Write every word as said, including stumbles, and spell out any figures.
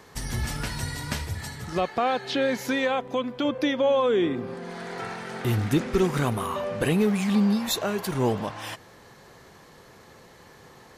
La pace sia con tutti voi. In dit programma brengen we jullie nieuws uit Rome.